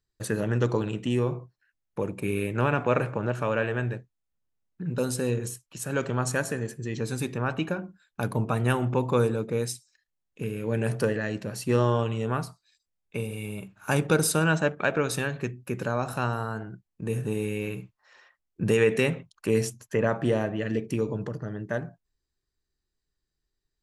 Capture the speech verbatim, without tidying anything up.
procesamiento cognitivo porque no van a poder responder favorablemente. Entonces, quizás lo que más se hace es de sensibilización sistemática, acompañado un poco de lo que es, eh, bueno, esto de la habituación y demás. Eh, hay personas, hay, hay profesionales que, que trabajan desde D B T, que es terapia dialéctico-comportamental,